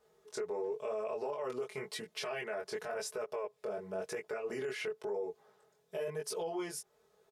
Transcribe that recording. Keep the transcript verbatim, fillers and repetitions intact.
Uh, a lot are looking to China to kind of step up and uh, take that leadership role. And it's always